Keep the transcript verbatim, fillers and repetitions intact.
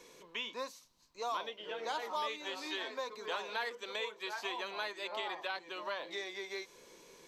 beat. This, yo, my nigga, Young that's Nice why made this shit. Young Nice to make this shit. Young Nice, aka the Doctor Rap. Yeah, yeah, yeah.